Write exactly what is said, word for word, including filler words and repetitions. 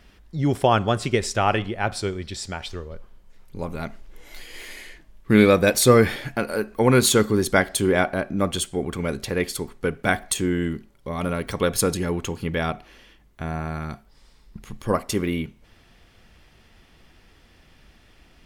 you'll find once you get started, you absolutely just smash through it. Love that. Really love that. So uh, I want to circle this back to our, uh, not just what we're talking about the TEDx talk, but back to, well, I don't know, a couple of episodes ago, we were talking about uh, productivity